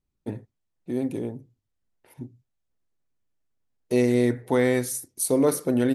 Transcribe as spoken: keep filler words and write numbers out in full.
Eh, Qué bien, qué bien. Eh, pues solo español